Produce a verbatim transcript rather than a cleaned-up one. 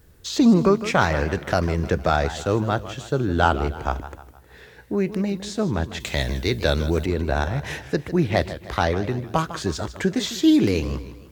single child had come in to buy so much as a lollipop. We'd made so much candy, Dunwoody and I, that we had it piled in boxes up to the ceiling.